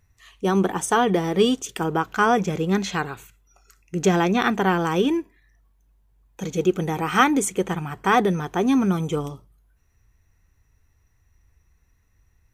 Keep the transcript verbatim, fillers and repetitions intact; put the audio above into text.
yang berasal dari cikal bakal jaringan syaraf. Gejalanya antara lain terjadi pendarahan di sekitar mata dan matanya menonjol.